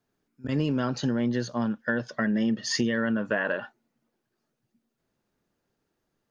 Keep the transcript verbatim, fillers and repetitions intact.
Many mountain ranges on Earth are named Sierra Nevada.